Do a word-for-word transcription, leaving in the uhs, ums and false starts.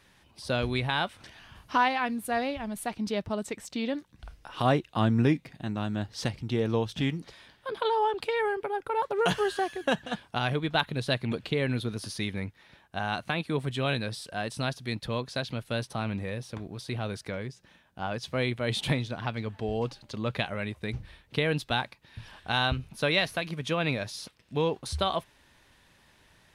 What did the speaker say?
So we have... Hi, I'm Zoe. I'm a second year politics student. Hi, I'm Luke, and I'm a second year law student. And hello, I'm Kieran, but I've got out the room for a second. uh, he'll be back in a second, but Kieran was with us this evening. Uh, thank you all for joining us. Uh, it's nice to be in talk. It's actually my first time in here, so we'll, we'll see how this goes. Uh, it's very, very strange not having a board to look at or anything. Kieran's back. Um, so yes, thank you for joining us. We'll start off